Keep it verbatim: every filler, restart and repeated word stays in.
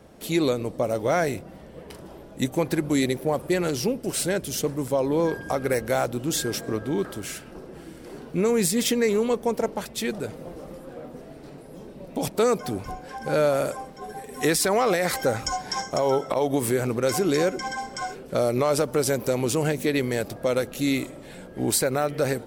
Quila, no Paraguai, e contribuírem com apenas um por cento sobre o valor agregado dos seus produtos, não existe nenhuma contrapartida. Portanto, uh, esse é um alerta ao, ao governo brasileiro. Uh, nós apresentamos um requerimento para que o Senado da República